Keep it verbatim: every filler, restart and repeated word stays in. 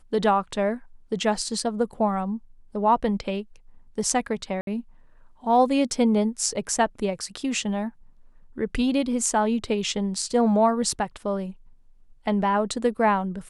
the doctor, the justice of the quorum, the wapentake, the secretary, all the attendants except the executioner, repeated his salutation still more respectfully, and bowed to the ground before